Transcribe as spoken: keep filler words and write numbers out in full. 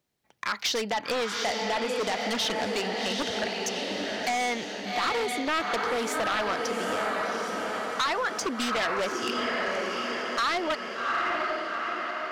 Actually, that is that, that is the definition of being a hypocrite. And that is not the place that I want to be in. I want to be there with you. I want